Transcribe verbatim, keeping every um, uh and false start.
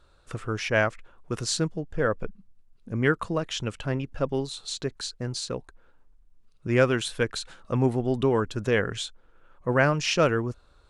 of her shaft with a simple parapet, a mere collection of tiny pebbles, sticks, and silk. The others fix a movable door to theirs, a round shutter with